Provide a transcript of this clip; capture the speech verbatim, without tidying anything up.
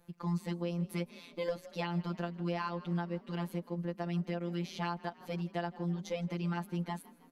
Di conseguenze, nello schianto tra due auto una vettura si è completamente rovesciata, ferita la conducente rimasta incastrata